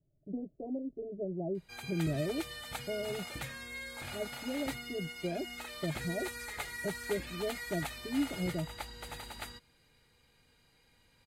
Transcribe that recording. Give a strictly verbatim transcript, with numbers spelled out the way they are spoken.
there's so many things in life to know, and I feel like your book, The Help, it's this list of things I just